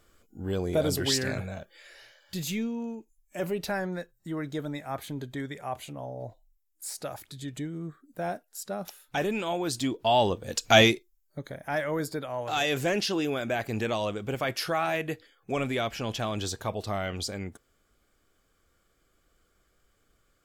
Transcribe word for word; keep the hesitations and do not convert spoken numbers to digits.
really that understand that. Did you, every time that you were given the option to do the optional stuff, did you do that stuff? I didn't always do all of it. I Okay, I always did all of it. I eventually went back and did all of it, but if I tried one of the optional challenges a couple times and